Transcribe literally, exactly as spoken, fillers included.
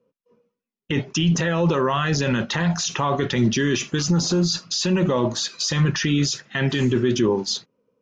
It detailed a rise in attacks targeting Jewish businesses, synagogues, cemeteries, and individuals.